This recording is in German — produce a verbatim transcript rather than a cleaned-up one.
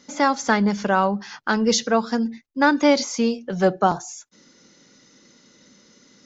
Auf seine Frau angesprochen, nannte er sie „The Boss“.